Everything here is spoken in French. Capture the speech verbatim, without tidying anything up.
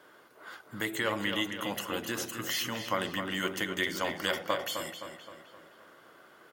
Baker milite contre la destruction par les bibliothèques d'exemplaires papier.